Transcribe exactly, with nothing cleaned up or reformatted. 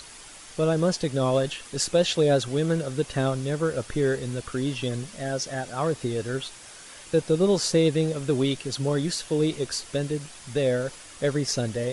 But I must acknowledge, especially as women of the town never appear in the Parisian as at our theatres, that the little saving of the week is more usefully expended there every Sunday